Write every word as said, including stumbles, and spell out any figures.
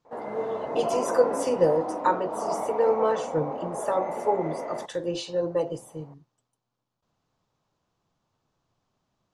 It is considered a medicinal mushroom in some forms of traditional medicine.